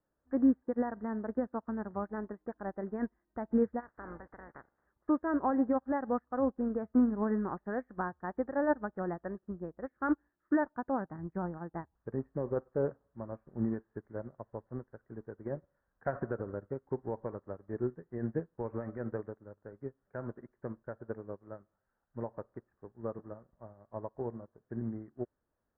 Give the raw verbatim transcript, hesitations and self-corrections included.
Aqdiy fikrlar bilan birga sohani rivojlantirishga qaratilgan takliflar ham bildirildi. Xususan, oliygohlar boshqaruv kengashining rolini oshirish va kafedralar vakolatini kengaytirish ham shular qatoridan joy oldi. Birinchi navbatda mana shu universitetlarning asosini tashkil etadigan kafedralarga ko'p vakolatlar berildi. Endi rivojlangan davlatlardagi kamida ikkita kafedralar bilan muloqotga chiqib, ular bilan aloqa o'rnatib, ilmiy